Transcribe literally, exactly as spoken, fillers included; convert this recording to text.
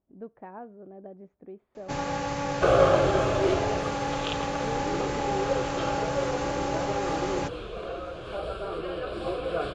do caso, né, da destruição.